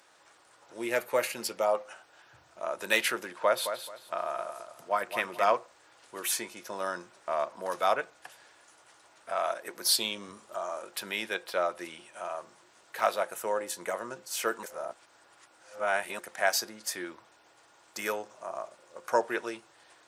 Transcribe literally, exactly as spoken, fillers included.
We have questions about uh, the nature of the request, uh, why it came about. We're seeking to learn uh, more about it. Uh, it would seem uh, to me that uh, the um, Kazakh authorities and government certainly have uh, capacity to deal uh, appropriately